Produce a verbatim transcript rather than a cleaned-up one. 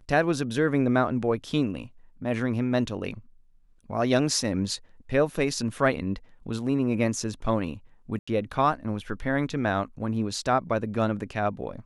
Tad was observing the mountain boy keenly, measuring him mentally, while young Simms, pale-faced and frightened, was leaning against his pony, which he had caught and was preparing to mount when he was stopped by the gun of the cowboy.